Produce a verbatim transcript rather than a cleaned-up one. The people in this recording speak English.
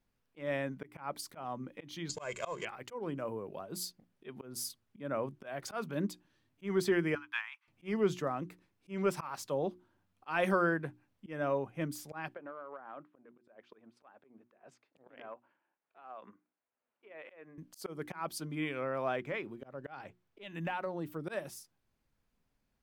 And the cops come, and she's like, oh, yeah, I totally know who it was. It was, you know, the ex-husband. He was here the other day. He was drunk. He was hostile. I heard, you know, him slapping her around when it was actually him slapping the desk, right. you know. Um, yeah, and so the cops immediately are like, hey, we got our guy. And not only for this,